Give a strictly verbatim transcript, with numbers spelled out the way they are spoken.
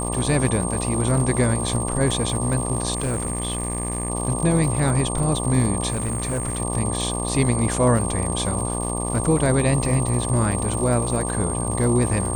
It was evident that he was undergoing some process of mental disturbance, and knowing how his past moods had interpreted things seemingly foreign to himself, I thought I would enter into his mind as well as I could and go with him